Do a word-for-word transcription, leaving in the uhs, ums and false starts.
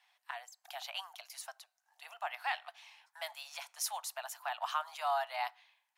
är kanske enkelt just för att du, du är väl bara dig själv. Men det är jättesvårt att spela sig själv och han gör det